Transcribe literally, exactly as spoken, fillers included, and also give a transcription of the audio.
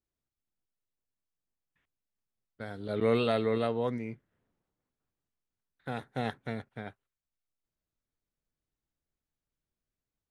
La, la Lola, la Lola Bonnie.